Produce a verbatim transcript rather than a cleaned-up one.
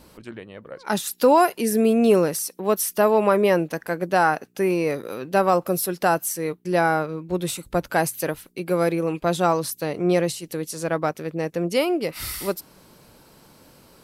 определение брать. А что изменилось вот с того момента, когда ты давал консультации для будущих подкастеров и говорил им, пожалуйста, не рассчитывайте зарабатывать на этом деньги? Вот